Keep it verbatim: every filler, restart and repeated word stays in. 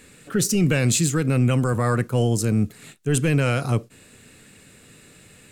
Christine Benz, she's written a number of articles, and there's been a, a